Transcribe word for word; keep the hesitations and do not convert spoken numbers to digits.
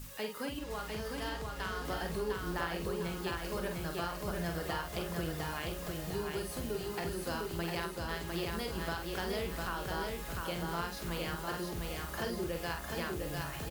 ꯑꯩꯈꯣꯏꯒꯤ ꯋꯥꯈꯜꯗ ꯇꯥꯕ ꯑꯗꯨ ꯂꯥꯏ ꯑꯣꯏꯅ ꯌꯦꯛꯊꯣꯔꯛꯅꯕ ꯍꯣꯠꯅꯕꯗ ꯑꯩꯈꯣꯏꯅ ꯂꯨꯕꯁꯨ ꯂꯨꯏ ꯑꯗꯨꯒ ꯃꯌꯥꯝꯅ ꯌꯦꯛꯅꯔꯤꯕ ꯀꯂꯔ ꯊꯥꯕ ꯀꯦꯟꯚꯥꯁ ꯃꯌꯥꯝ ꯑꯗꯨ ꯈꯜꯂꯨꯔꯒ ꯌꯥꯝꯅ